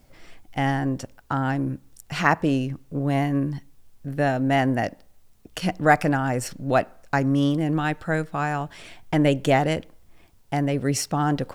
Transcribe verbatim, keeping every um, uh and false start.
And I'm happy when the men that can recognize what I mean in my profile and they get it and they respond accordingly.